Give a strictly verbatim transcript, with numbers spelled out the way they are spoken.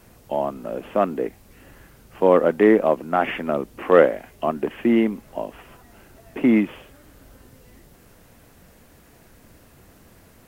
on uh, Sunday for a day of national prayer on the theme of peace